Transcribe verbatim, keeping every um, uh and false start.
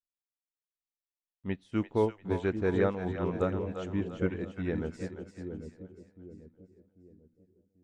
Mitsuko vejeteryan olduğundan hiçbir tür eti yemez.